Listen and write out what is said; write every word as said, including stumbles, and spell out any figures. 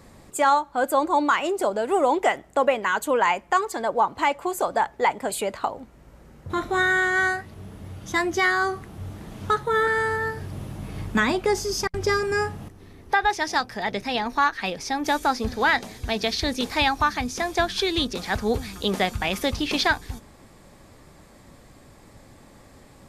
焦和总统马英九的入荣梗都被拿出来当成了网拍哭手的揽客噱头。花花，香蕉，花花，哪一个是香蕉呢？ 大大小小可爱的太阳花，还有香蕉造型图案，卖家设计太阳花和香蕉视力检查图，印在白色 T 恤上。